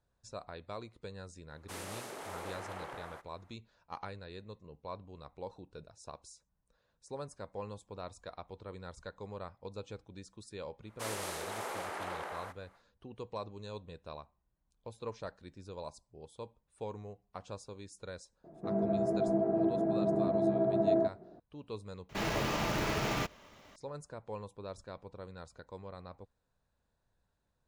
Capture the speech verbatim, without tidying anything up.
sa aj balík peňazí na greeny, na viazané priame platby a aj na jednotnú platbu na plochu, teda es á pé es. Slovenská poľnohospodárska a potravinárska komora od začiatku diskusie o pripravovanej redistributívnej platbe túto platbu neodmietala. Ostro však kritizovala spôsob, formu a časový stres, v akom ministerstvo pôdohospodárstva a rozvoja vidieka túto zmenu pripravilo. Slovenská poľnohospodárska a potravinárska komora napokon